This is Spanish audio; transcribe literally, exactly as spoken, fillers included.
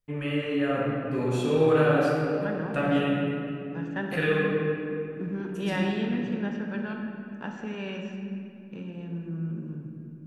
y media, dos horas. Bueno, bas- También bastante. creo, Ujú. Y sí, ahí en el gimnasio, perdón, haces... em,